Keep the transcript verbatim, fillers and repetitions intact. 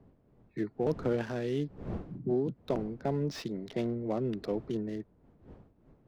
如果佢喺古洞金錢徑搵唔到便利